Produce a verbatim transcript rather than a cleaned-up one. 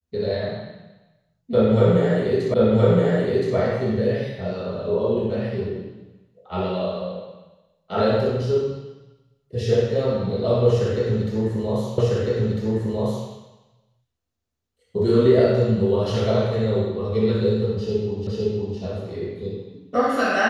كده يعني. فالمهم يعني لقيته فالمهم يعني لقيته باعت لي امبارح آه، او اول امبارح يوم على على انترنشيب في شركه من اكبر شركات البترول في مصر شركات البترول في مصر. وبيقول لي قدم وهشغلك هنا وهجيب لك الانترنشيب ومش ومش عارف ايه وكده. تحفة ده.